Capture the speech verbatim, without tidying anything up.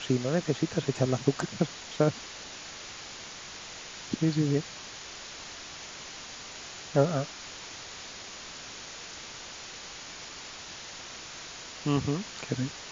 si no necesitas echarle azúcar, ¿sabes? Sí, sí, sí. Ah, ah. Ujú, qué rico.